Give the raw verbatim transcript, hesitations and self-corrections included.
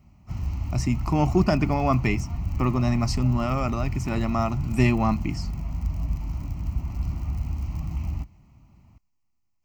Así como justamente como One Piece, pero con animación nueva, ¿verdad? Que se va a llamar The One Piece.